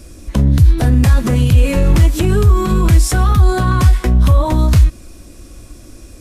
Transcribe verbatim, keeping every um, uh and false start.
Another year with you is all I